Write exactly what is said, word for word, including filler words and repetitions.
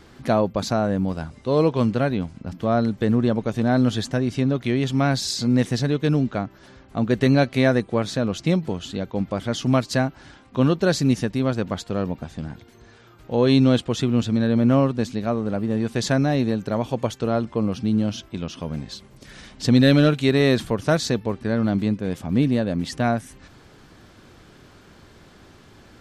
o pasada de moda. Todo lo contrario, la actual penuria vocacional nos está diciendo que hoy es más necesario que nunca, aunque tenga que adecuarse a los tiempos y acompasar su marcha con otras iniciativas de pastoral vocacional. Hoy no es posible un seminario menor desligado de la vida diocesana y del trabajo pastoral con los niños y los jóvenes. El seminario menor quiere esforzarse por crear un ambiente de familia, de amistad,